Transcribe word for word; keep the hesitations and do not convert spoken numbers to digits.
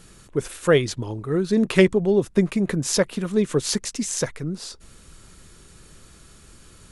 with phrasemongers incapable of thinking consecutively for sixty seconds.